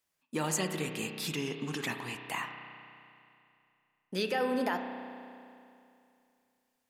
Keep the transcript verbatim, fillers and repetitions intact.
여자들에게 길을 물으라고 했다. 네가 운이 나...